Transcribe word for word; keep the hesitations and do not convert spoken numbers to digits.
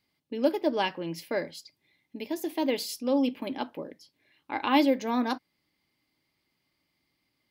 We look at the black wings first, and because the feathers slowly point upwards, our eyes are drawn up